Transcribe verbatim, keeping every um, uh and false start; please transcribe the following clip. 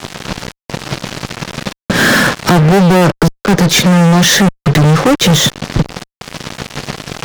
А Буба закаточную машинку ты не хочешь?